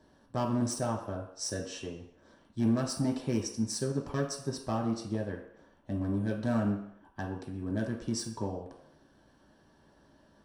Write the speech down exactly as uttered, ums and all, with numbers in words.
"Baba Mustapha," said she, "you must make haste and sew the parts of this body together, and when you have done, I will give you another piece of gold."